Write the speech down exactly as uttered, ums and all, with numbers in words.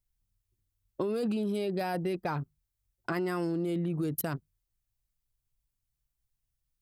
Onweghị ihe ga-adị ka anyanwụ n'eluigwe taa.